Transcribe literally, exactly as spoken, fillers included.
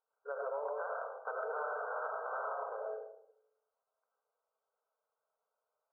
La pregunta també va